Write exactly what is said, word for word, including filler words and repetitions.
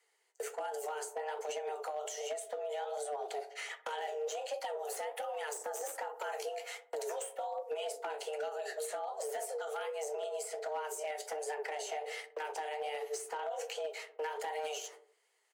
Wkład własny na poziomie około trzydzieści milionów złotych, ale dzięki temu centrum miasta zyska parking dwieście miejsc parkingowych, co zdecydowanie zmieni sytuację w tym zakresie na terenie Starówki, na terenie